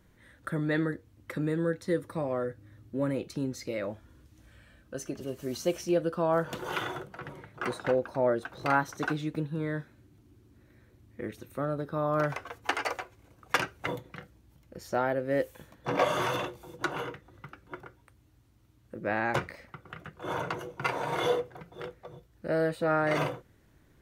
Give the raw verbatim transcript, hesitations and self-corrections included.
Commemor commemorative car, one eighteen scale. Let's get to the three sixty of the car. This whole car is plastic, as you can hear. Here's the front of the car. The side of it. The back. The other side.